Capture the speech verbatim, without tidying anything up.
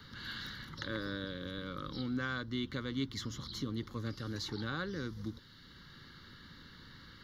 Euh, on a des cavaliers qui sont sortis en épreuve internationale, beaucoup.